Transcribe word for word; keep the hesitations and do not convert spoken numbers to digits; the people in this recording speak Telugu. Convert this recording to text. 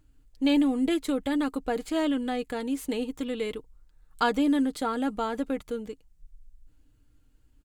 నేను ఉండే చోట నాకు పరిచయాలున్నాయి కానీ స్నేహితులు లేరు, అదే నన్ను చాలా బాధపెడుతుంది.